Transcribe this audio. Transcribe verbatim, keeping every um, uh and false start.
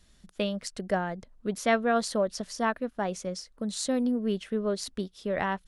thanks to God, with several sorts of sacrifices concerning which we will speak hereafter.